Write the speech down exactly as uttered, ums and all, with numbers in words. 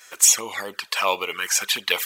It's so hard to tell, but it makes such a difference.